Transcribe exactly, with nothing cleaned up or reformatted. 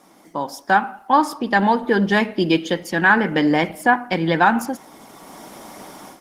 Posta ospita molti oggetti di eccezionale bellezza e rilevanza.